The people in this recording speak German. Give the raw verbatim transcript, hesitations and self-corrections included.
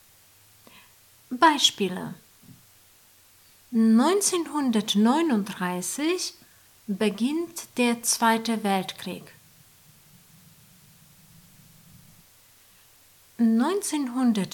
Beispiele: neunzehnhundertneununddreißig beginnt der Zweite Weltkrieg. neunzehnhundertneununddreißig